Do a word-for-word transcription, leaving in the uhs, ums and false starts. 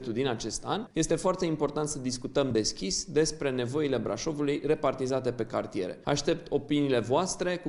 din acest an, este foarte important să discutăm deschis despre nevoile Brașovului repartizate pe cartiere. Aștept opiniile voastre cu